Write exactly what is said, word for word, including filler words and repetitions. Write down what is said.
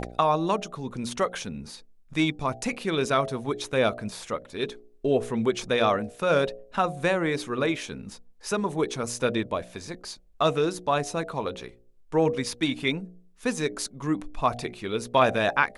are logical constructions. The particulars out of which they are constructed, or from which they are inferred, have various relations, some of which are studied by physics, others by psychology. Broadly speaking, physics group particulars by their activity.